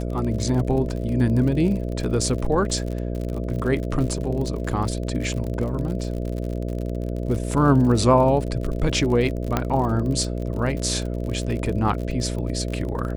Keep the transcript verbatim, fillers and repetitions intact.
unexampled unanimity to the support of the great principles of constitutional government, with firm resolve to perpetuate by arms the rights which they could not peacefully secure.